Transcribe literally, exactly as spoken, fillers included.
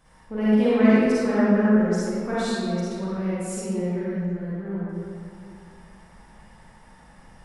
When I came right into my remembrance, they questioned me as to what I had seen and heard in my room.